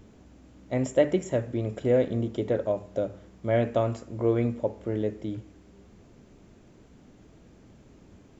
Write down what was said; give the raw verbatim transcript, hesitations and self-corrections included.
and statistics have been clear indicator of the marathon's growing popularity